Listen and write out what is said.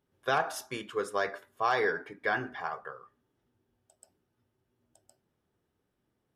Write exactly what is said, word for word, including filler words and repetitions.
That speech was like fire to gunpowder.